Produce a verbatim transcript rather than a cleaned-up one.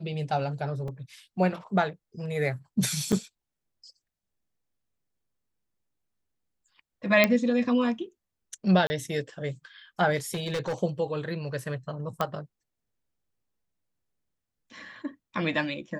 pimienta blanca, no sé por qué. Bueno, vale, ni idea. ¿Te parece si lo dejamos aquí? Vale, sí, está bien. A ver si le cojo un poco el ritmo que se me está dando fatal. A mí también, es que